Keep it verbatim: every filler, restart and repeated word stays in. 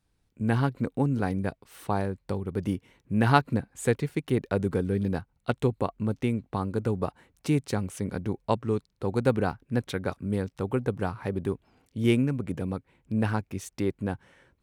ꯅꯍꯥꯛꯅ ꯑꯣꯟꯂꯥꯏꯟꯗ ꯐꯥꯏꯜ ꯇꯧꯔꯕꯗꯤ, ꯅꯍꯥꯛꯅ ꯁꯔꯇꯤꯐꯤꯀꯦꯠ ꯑꯗꯨꯒ ꯂꯣꯏꯅꯅ ꯑꯇꯣꯞꯄ ꯃꯇꯦꯡ ꯄꯥꯡꯒꯗꯧꯕ ꯆꯦ-ꯆꯥꯡꯁꯤꯡ ꯑꯗꯨ ꯑꯞꯂꯣꯗ ꯇꯧꯒꯗꯕ꯭ꯔꯥ ꯅꯠꯇ꯭ꯔꯒ ꯃꯦꯜ ꯇꯧꯒꯗꯕ꯭ꯔꯥ ꯍꯥꯏꯕꯗꯨ ꯌꯦꯡꯅꯕꯒꯤꯗꯃꯛ ꯅꯍꯥꯛꯀꯤ ꯁ꯭ꯇꯦꯠꯅ